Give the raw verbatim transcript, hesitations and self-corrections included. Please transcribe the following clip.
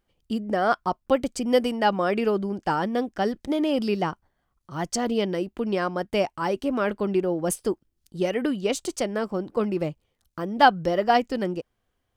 ಇದ್ನ ಅಪ್ಪಟ ಚಿನ್ನದಿಂದ ಮಾಡಿರೋದೂಂತ ನಂಗ್ ಕಲ್ಪನೆನೇ ಇರ್ಲಿಲ್ಲ. ಆಚಾರಿಯ ನೈಪುಣ್ಯ ಮತ್ತೆ ಆಯ್ಕೆ ಮಾಡ್ಕೊಂಡಿರೋ ವಸ್ತು ಎರ್ಡೂ ಎಷ್ಟ್ ಚೆನ್ನಾಗ್ ಹೊಂದ್ಕೊಂಡಿವೆ ಅಂದ ಬೆರಗಾಯ್ತು ನಂಗೆ.